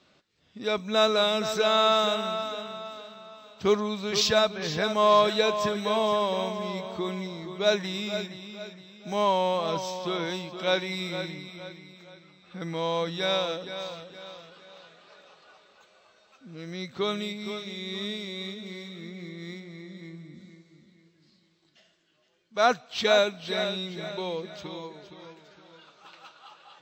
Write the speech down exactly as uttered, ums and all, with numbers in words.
یا ابن الحسن تو روز و شب حمایت ما میکنی ولی ما از تو ای قریب حمایت نمیکنی. بد کردیم با تو